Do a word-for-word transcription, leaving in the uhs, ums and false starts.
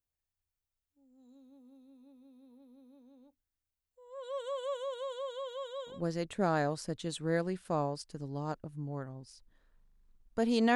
was a trial such as rarely falls to the lot of mortals. But he